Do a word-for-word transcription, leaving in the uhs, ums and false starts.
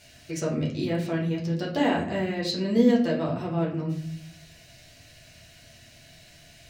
liksom, erfarenheter utav det. Eh, känner ni att det var, har varit någon